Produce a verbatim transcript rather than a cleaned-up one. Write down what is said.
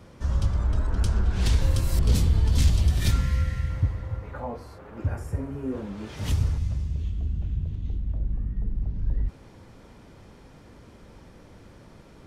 Because we are sending you on a mission.